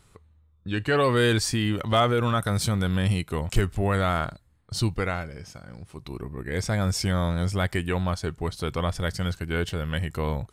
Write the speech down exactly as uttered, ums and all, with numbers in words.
Yo quiero ver si va a haber una canción de México que pueda superar esa en un futuro. Porque esa canción es la que yo más he puesto de todas las reacciones que yo he hecho de México